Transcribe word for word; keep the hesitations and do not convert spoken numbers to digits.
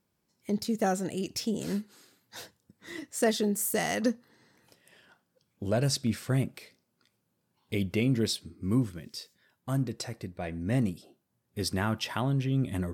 In two thousand eighteen, Sessions said, "Let us be frank. A dangerous movement, undetected by many, is now challenging and